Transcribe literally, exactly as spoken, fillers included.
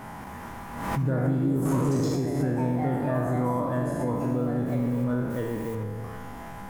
The video footage is presented as raw as possible with minimal editing.